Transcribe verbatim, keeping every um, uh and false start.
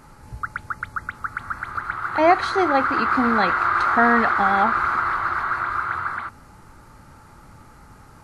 I actually like that you can like turn off